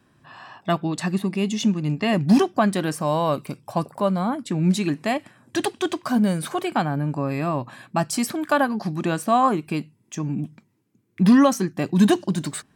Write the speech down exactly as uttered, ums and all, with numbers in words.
라고 자기소개해 주신 분인데 무릎 관절에서 이렇게 걷거나 지금 움직일 때 뚜둑뚜둑 하는 소리가 나는 거예요. 마치 손가락을 구부려서 이렇게 좀 눌렀을 때 우두둑 우두둑